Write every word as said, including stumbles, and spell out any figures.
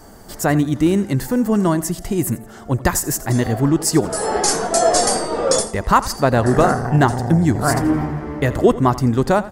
Seine Ideen in fünfundneunzig Thesen. Und das ist eine Revolution. Der Papst war darüber not amused. Er droht Martin Luther,